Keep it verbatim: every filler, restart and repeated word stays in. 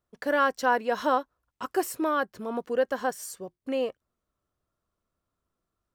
शङ्कराचार्यः अकस्मात् मम पुरतः स्वप्ने